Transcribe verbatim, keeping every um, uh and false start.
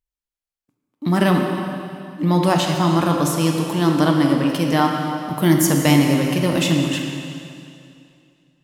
مرة الموضوع شايفاه مرة بسيط، وكلنا انضربنا قبل كده وكلنا تسبينا قبل كده، وإيش المشكلة؟